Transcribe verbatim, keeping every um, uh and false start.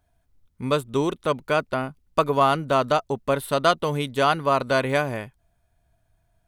ਮਜ਼ਦੂਰ ਤਬਕਾ ਤਾਂ ਭਗਵਾਨ ਦਾਦਾ ਉਪਰ ਸਦਾ ਤੋਂ ਹੀ ਜਾਨ ਵਾਰਦਾ ਰਿਹਾ ਹੈ.